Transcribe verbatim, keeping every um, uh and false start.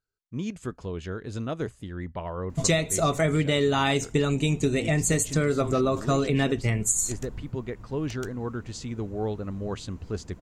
Need for closure is another theory borrowed from objects of everyday life belonging to the ancestors of the local inhabitants. Is that people get closure in order to see the world in a more simplistic